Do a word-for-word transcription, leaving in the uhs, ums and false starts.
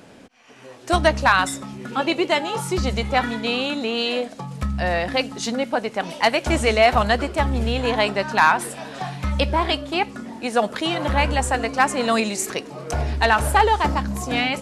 Tour de classe. En début d'année, ici, j'ai déterminé les euh, règles. Je n'ai pas déterminé. Avec les élèves, on a déterminé les règles de classe. Et par équipe, ils ont pris une règle de la salle de classe et ils l'ont illustrée. Alors, ça leur appartient.